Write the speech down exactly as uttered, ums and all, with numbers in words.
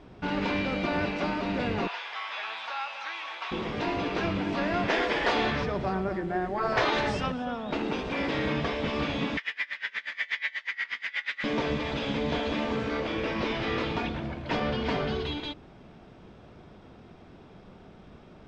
So fine looking, man. Wow.